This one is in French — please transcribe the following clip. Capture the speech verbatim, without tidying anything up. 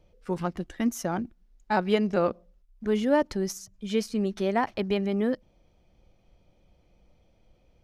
pour votre attention. À bientôt. Bonjour à tous, je suis Michaela et bienvenue